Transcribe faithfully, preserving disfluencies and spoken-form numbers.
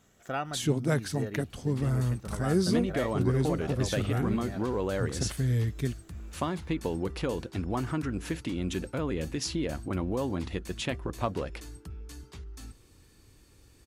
sur Dax en quatre-vingt-treize pour des raisons professionnelles. Donc ça fait quelques Five people were killed and one hundred fifty injured earlier this year when a whirlwind hit the Czech Republic.